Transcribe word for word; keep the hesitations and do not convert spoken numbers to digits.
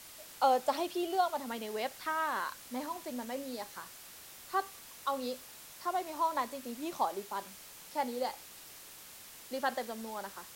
เอ่อ จะให้พี่เลือกมาทำไมในเว็บ ถ้าในห้องจริงมันไม่มีอะค่ะ ถ้า เอางี้ ถ้าไม่มีห้องนั้นจริง ๆ พี่ขอ รีฟัน แค่นี้แหละ รีฟันเต็มจำนวนอะค่ะ